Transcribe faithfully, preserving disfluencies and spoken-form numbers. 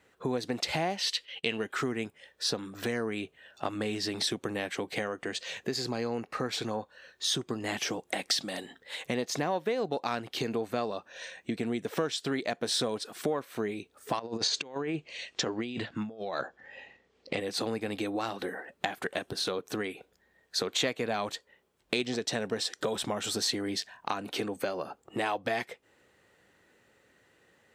who has been tasked in recruiting some very amazing supernatural characters. This is my own personal Supernatural X-Men, and it's now available on Kindle Vella. You can read the first three episodes for free, follow the story to read more, and it's only going to get wilder after episode three. So check it out, Agents of Tenebris, Ghost Marshals, the series on Kindle Vella. Now back